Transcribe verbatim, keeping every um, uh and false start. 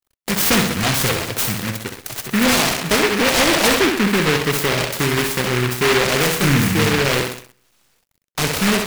It's simple, not so it's simple. Yeah, but I, I, I've been thinking about this a lot too recently too. I guess I just feel like I kind of